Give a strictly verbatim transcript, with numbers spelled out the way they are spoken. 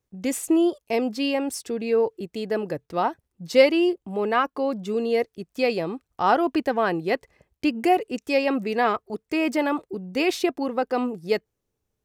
Disney M G M studio इतीदं गत्वा, Jerry Monaco junior इत्ययम् आरोपितवान् यत् टिग्गर् इत्ययं विना उत्तेजनम् उद्देश्यपूर्वकं यत्